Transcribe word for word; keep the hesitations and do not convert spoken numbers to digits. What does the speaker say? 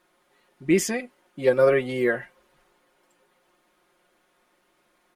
Vice y Another Year.